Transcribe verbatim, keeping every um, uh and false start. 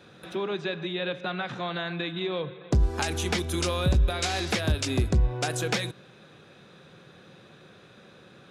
تو رو جدی گرفتم نه خوانندگی و هر کی بود تو راهت بغل کردی بچه بگو